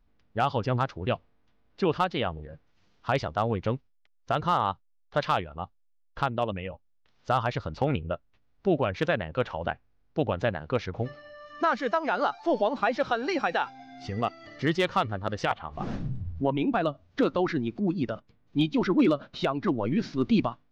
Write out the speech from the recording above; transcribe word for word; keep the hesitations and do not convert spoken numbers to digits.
然后将他除掉。就他这样的人，还想当魏征？咱看啊，他差远了。看到了没有？咱还是很聪明的。不管是在哪个朝代，不管在哪个时空。那是当然了，父皇还是很厉害的。行了，直接看看他的下场吧。我明白了，这都是你故意的，你就是为了想置我于死地吧？